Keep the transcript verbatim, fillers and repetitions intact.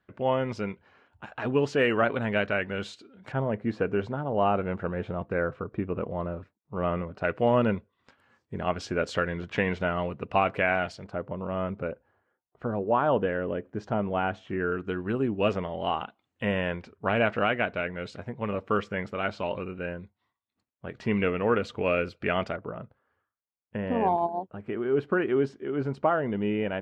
ones. And I will say, right when I got diagnosed, kind of like you said, there's not a lot of information out there for people that want to run with type one. And, you know, obviously that's starting to change now with the podcast and Type one Run. But for a while there, like this time last year, there really wasn't a lot. And right after I got diagnosed, I think one of the first things that I saw other than like Team Novo Nordisk was Beyond Type Run. And Aww. like it, it was pretty, it was, it was inspiring to me. And I,